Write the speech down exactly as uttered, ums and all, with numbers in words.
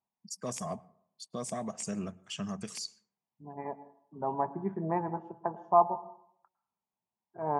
استصعب استصعب احسن لك عشان هتخسر. ما هي لو ما تيجي في دماغي بس الحاجة الصعبة.